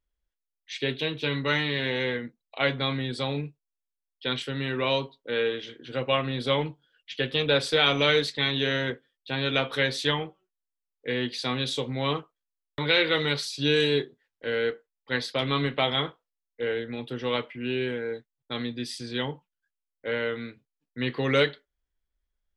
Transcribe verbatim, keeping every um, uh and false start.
Je suis quelqu'un qui aime bien euh, être dans mes zones. Quand je fais mes routes, euh, je, je repère mes zones. Je suis quelqu'un d'assez à l'aise quand il y a, quand il y a de la pression euh, qui s'en vient sur moi. J'aimerais remercier euh, principalement mes parents. Euh, ils m'ont toujours appuyé euh, dans mes décisions. Euh, mes colocs.